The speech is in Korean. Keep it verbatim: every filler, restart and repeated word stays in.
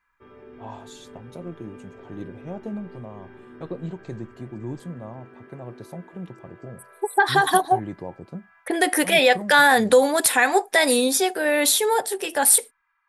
아, 씨, 남자들도 요즘 관리를 해야 되는구나. 약간 이렇게 느끼고 요즘 나 밖에 나갈 때 선크림도 바르고 인體관리도 하거든? 근데 그게 아니, 그런 거 약간 좀, 너무 잘못된 인식을 심어주기가 쉽,